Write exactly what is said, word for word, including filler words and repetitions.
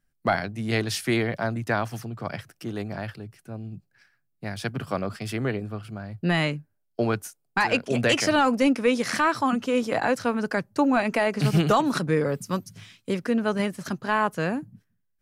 Maar die hele sfeer aan die tafel vond ik wel echt killing eigenlijk. Dan, ja, ze hebben er gewoon ook geen zin meer in, volgens mij. Nee. Om het maar te ik, ontdekken. Ik zou dan ook denken, weet je, ga gewoon een keertje uitgaan met elkaar tongen en kijken eens wat er dan gebeurt. Want ja, we kunnen wel de hele tijd gaan praten.